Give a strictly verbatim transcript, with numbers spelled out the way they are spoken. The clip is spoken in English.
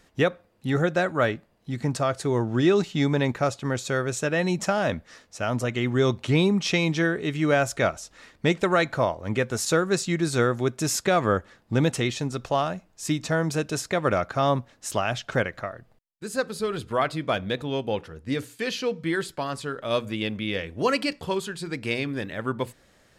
Yep, you heard that right. You can talk to a real human in customer service at any time. Sounds like a real game changer if you ask us. Make the right call and get the service you deserve with Discover. Limitations apply. See terms at discover.com slash credit card. This episode is brought to you by Michelob Ultra, the official beer sponsor of the N B A. Want to get closer to the game than ever before?